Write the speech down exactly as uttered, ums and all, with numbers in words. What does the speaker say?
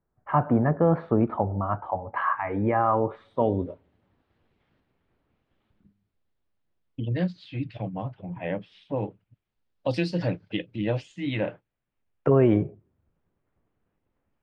它比那个水桶马桶还要瘦的。比那水桶马桶还要瘦，哦，就是很比比较细的。对，